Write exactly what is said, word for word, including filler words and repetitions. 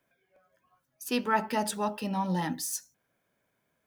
Zebra cats walking on lamps.